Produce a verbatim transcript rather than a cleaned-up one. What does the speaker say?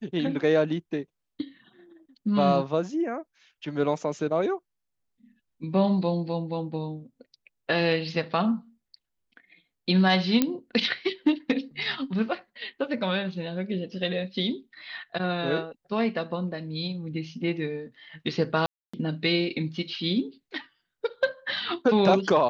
et une réalité. Bah, Hmm. vas-y, hein. Tu me lances un scénario? Bon, bon, bon, bon, bon. Euh, je sais pas. Imagine, Vous- ça c'est quand même un scénario que j'ai tiré d'un film. Oui. Euh, toi et ta bande d'amis, vous décidez de, je sais pas, kidnapper une petite fille pour, D'accord.